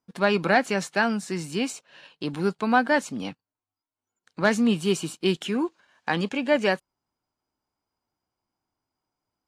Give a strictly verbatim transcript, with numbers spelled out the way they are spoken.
Твои братья останутся здесь и будут помогать мне. Возьми десять ЭКЮ, они пригодятся.